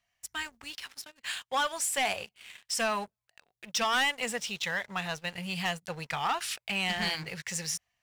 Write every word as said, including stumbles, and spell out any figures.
It's my week. How was my week? Well, I will say, so John is a teacher, my husband, and he has the week off, and because mm-hmm. it, it was